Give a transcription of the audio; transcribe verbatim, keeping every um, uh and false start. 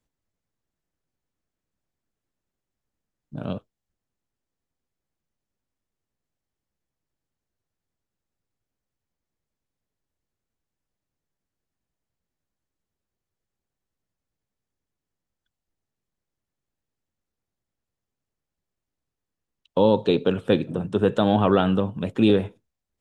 No. Ok, perfecto. Entonces estamos hablando. Me escribe.